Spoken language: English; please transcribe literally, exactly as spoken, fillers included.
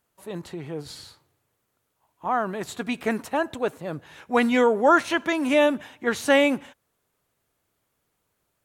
into his arm. It's to be content with him. When you're worshiping him, you're saying,